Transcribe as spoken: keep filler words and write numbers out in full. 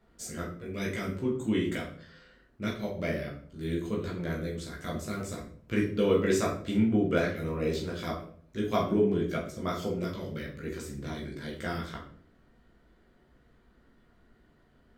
นะครับเป็นรายการพูดคุยกับนักออกแบบหรือคนทำงานในอุตสาหกรรมสร้างสรรค์ผลิตโดยบริษัท Pink Blue Black and Orange นะครับด้วยความร่วมมือกับสมาคมนักออกแบบเรขาสินไทยหรือไทก้าครับ